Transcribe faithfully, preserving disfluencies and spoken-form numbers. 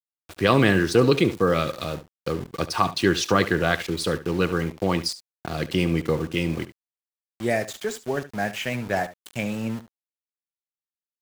F P L managers, they're looking for a, a, a top tier striker to actually start delivering points uh, game week over game week. Yeah, it's just worth mentioning that Kane